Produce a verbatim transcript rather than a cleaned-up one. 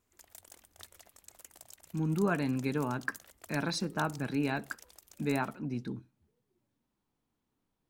Munduaren geroak errezeta berriak behar ditu.